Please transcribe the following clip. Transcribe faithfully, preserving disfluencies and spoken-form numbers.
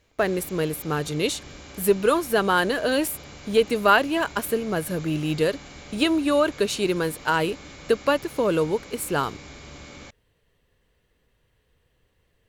پننِس مٲلِس ماجہِ نِش زِ برٛونٛہہ زمانہٕ ٲسۍ ییٚتہِ واریاہ اصٕل مذہبی لیڈر یِم یور کٔشیٖر منٛز آیہِ تہٕ پتہٕ پھہلووُکھ اسلام۔